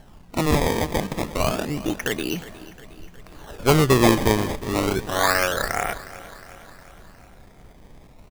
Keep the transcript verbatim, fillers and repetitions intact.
nitty gritty.